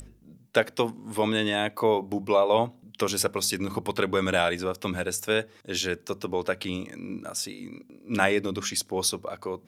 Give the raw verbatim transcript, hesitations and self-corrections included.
Tak to vo mne nejako bublalo, to, že sa proste jednoducho potrebujem realizovať v tom herectve, že toto bol taký asi najjednoduchší spôsob, ako